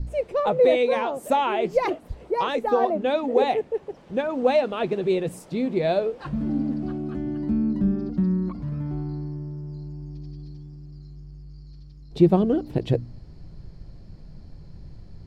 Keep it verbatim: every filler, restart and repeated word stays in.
of being outside. Yes, yes, I darling. thought, no way, no way am I going to be in a studio. Giovanna Fletcher.